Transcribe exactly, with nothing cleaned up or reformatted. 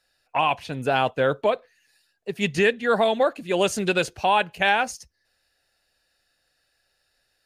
options out there. But if you did your homework, if you listened to this podcast,